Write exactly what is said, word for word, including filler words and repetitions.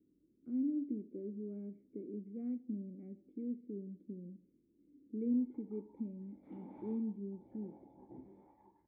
I know people who have the exact name as Teo Soon Kim, Lim Tze Peng, and Oon Ji Teik.